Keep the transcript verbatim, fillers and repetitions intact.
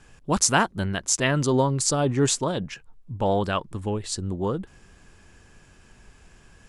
"What's that, then, that stands alongside your sledge?" bawled out the voice in the wood.